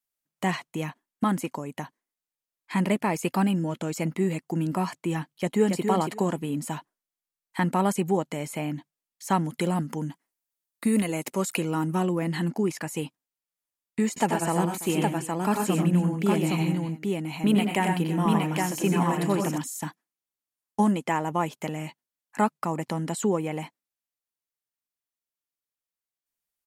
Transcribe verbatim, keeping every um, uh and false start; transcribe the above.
tähtiä, mansikoita. Hän repäisi kaninmuotoisen pyyhekumin kahtia ja työnsi palat korviinsa. Hän palasi vuoteeseen, sammutti lampun. Kyyneleet poskillaan valuen hän kuiskasi. Ystävässä lapsien, katso minuun pienehen, minne käynkin maailmassa sinä olet hoitamassa. Onni täällä vaihtelee, rakkaudetonta suojele.